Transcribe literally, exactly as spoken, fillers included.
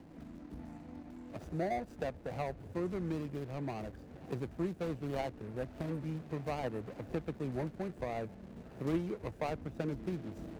A small step to help further mitigate harmonics is a three-phase reactor that can be provided of typically one point five, three, or five percent impedance